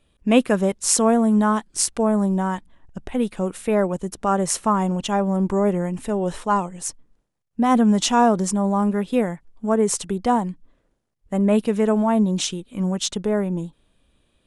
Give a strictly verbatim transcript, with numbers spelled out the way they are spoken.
Make of it, soiling not, spoiling not, a petticoat fair with its bodice fine, which I will embroider and fill with flowers. Madam, the child is no longer here. What is to be done? Then make of it a winding sheet in which to bury me.